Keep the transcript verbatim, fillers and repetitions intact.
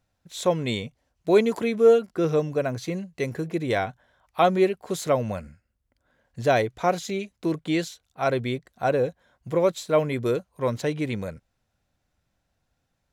समनि बयनिख्रुइबो गोहोम गोनांसिन देंखोगिरिया अमीर खुसरावमोन, जाय फार्सी, तुर्किश, आरबिक आरो ब्रज रावनिबो रनसायगिरिमोन।